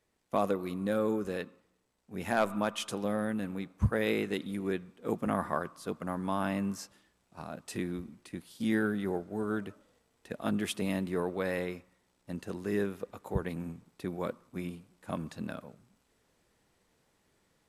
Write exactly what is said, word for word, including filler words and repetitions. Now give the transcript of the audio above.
Father, we know that we have much to learn, and we pray that you would open our hearts, open our minds uh, to, to hear your word, to understand your way, and to live according to what we come to know.